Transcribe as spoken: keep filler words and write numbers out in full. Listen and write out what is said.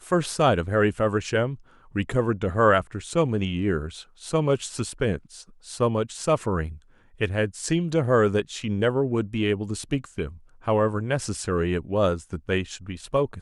First sight of Harry Feversham, recovered to her after so many years, so much suspense, so much suffering. It had seemed to her that she never would be able to speak them, however necessary it was that they should be spoken.